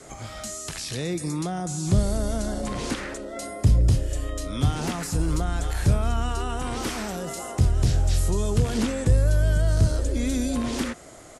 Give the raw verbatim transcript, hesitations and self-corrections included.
Take my money, my house and my cars for one hit of you.